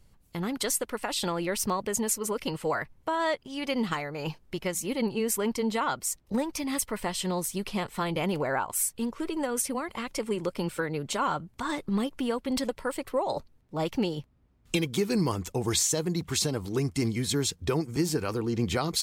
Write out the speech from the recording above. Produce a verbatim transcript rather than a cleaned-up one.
And I'm just the professional your small business was looking for. But you didn't hire me because you didn't use LinkedIn Jobs. LinkedIn has professionals you can't find anywhere else, including those who aren't actively looking for a new job, but might be open to the perfect role, like me. In a given month, over seventy percent of LinkedIn users don't visit other leading job